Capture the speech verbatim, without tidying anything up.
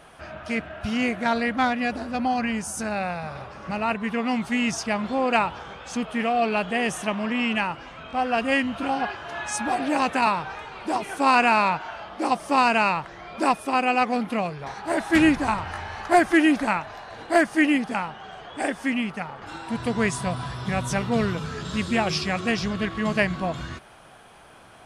Che piega le mani ad Adamonis, ma l'arbitro non fischia ancora su Tirol, a destra Molina, palla dentro, sbagliata da Fara, da Fara, da Fara la controlla, è finita, è finita, è finita, è finita. Tutto questo grazie al gol di Biasci al decimo del primo tempo.